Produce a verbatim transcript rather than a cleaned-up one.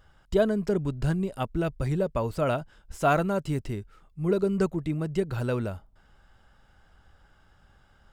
त्यानंतर बुद्धांनी आपला पहिला पावसाळा सारनाथ येथे मुळगंधकुटीमध्ये घालवला.